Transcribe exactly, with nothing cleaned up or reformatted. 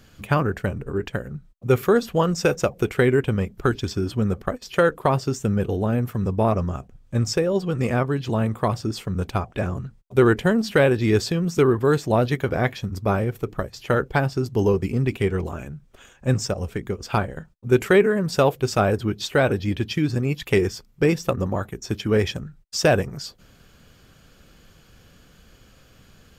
counter-trend or return. The first one sets up the trader to make purchases when the price chart crosses the middle line from the bottom up, and sales when the average line crosses from the top down. The return strategy assumes the reverse logic of actions: buy if the price chart passes below the indicator line, and sell if it goes higher. The trader himself decides which strategy to choose in each case based on the market situation. Settings.